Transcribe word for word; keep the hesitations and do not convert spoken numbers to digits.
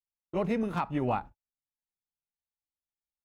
รถที่มึงขับอยู่อ่ะ